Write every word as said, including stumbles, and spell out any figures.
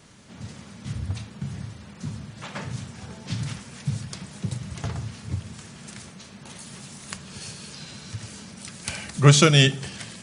ご一緒に